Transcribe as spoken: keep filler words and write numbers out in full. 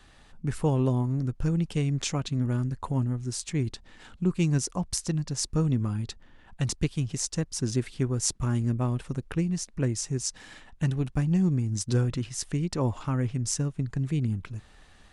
Before long, the pony came trotting around the corner of the street, looking as obstinate as pony might, and picking his steps as if he were spying about for the cleanest places, and would by no means dirty his feet or hurry himself inconveniently.